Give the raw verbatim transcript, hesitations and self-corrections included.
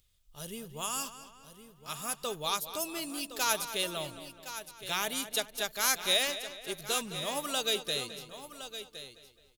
अरे वाह, अहाँ तो वास्तव में नीक काज केलौं। गाड़ी चकचका के एकदम नव लगैत अछि।